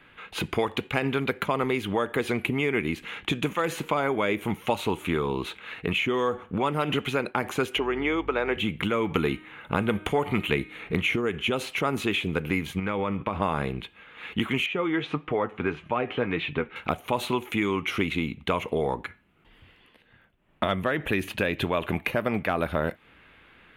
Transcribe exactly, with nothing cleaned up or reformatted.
support dependent economies, workers and communities to diversify away from fossil fuels, ensure one hundred percent access to renewable energy globally, and importantly, ensure a just transition that leaves no one behind. You can show your support for this vital initiative at fossil fuel treaty dot org. I'm very pleased today to welcome Kevin Gallagher.